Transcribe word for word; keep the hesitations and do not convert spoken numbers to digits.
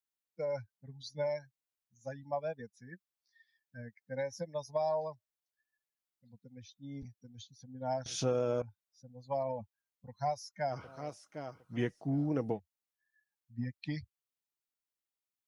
různé zajímavé věci, které jsem nazval, nebo ten dnešní, ten dnešní seminář jsem nazval procházka, procházka věků nebo věky